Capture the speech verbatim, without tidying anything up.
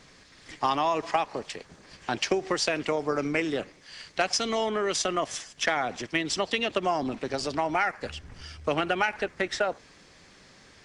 on all property and two percent over a million. That's an onerous enough charge. It means nothing at the moment because there's no market. But when the market picks up,